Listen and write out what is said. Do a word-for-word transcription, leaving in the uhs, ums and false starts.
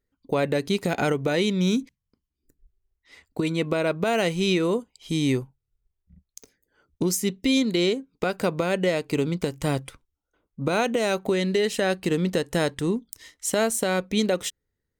kwa dakika arobaini kwenye barabara hiyo hiyo. Usipinde mpaka baada ya kilomita tatu. Baada ya kuendesha kilomita tatu, sasa pinda